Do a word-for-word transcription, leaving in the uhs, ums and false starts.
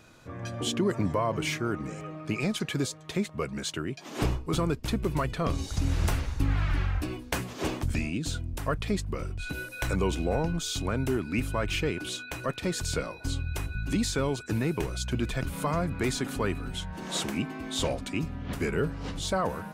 Stuart and Bob assured me the answer to this taste bud mystery was on the tip of my tongue. These are taste buds, and those long, slender, leaf-like shapes are taste cells. These cells enable us to detect five basic flavors: sweet, salty, bitter, sour,